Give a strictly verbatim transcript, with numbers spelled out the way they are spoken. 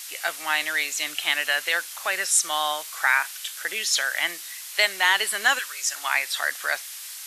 of wineries in Canada, they're quite a small craft producer, and then that is another reason why it's hard for us